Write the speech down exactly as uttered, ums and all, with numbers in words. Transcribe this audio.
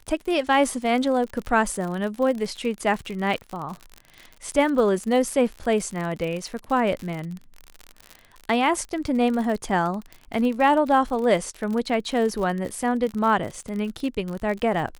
Take the advice of Angelo Caprasso and avoid the streets after nightfall. Stamboul is no safe place nowadays for quiet men. I asked him to name a hotel, and he rattled off a list from which I chose one that sounded modest and in keeping with our get-up.